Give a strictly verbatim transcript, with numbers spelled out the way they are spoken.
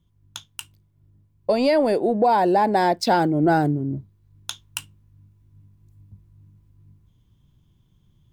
Onye nwe ụgbọala na-acha anụnụ anụnụ?